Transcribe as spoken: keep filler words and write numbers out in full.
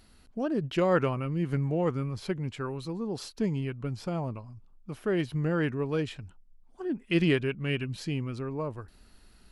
What had jarred on him even more than the signature was a little sting he had been silent on, the phrase married relation. What an idiot it made him seem as her lover.